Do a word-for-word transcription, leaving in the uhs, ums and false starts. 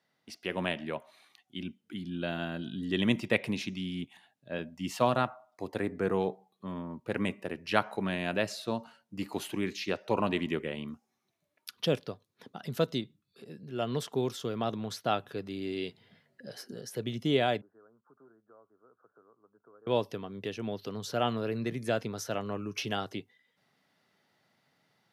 Mi spiego meglio. Il, il, gli elementi tecnici di, eh, di Sora potrebbero eh, permettere, già come adesso, di costruirci attorno a dei videogame. Certo, ma infatti l'anno scorso Emad Mustak di uh, Stability A I diceva: in futuro i giochi, forse l'ho detto varie volte, ma mi piace molto, non saranno renderizzati ma saranno allucinati.